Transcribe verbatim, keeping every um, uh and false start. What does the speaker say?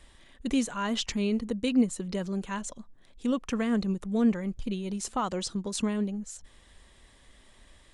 With his eyes trained to the bigness of Devlin Castle, he looked around him with wonder and pity at his father's humble surroundings.